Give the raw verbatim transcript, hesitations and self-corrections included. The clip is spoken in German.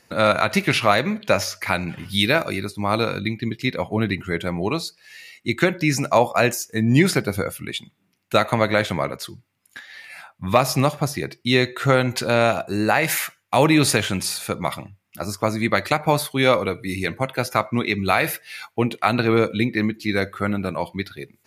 äh, Artikel schreiben. Das kann jeder, jedes normale LinkedIn-Mitglied, auch ohne den Creator-Modus. Ihr könnt diesen auch als Newsletter veröffentlichen. Da kommen wir gleich nochmal dazu. Was noch passiert? Ihr könnt äh, Live-Audio-Sessions machen. Das ist quasi wie bei Clubhouse früher oder wie ihr hier einen Podcast habt, nur eben live und andere LinkedIn-Mitglieder können dann auch mitreden.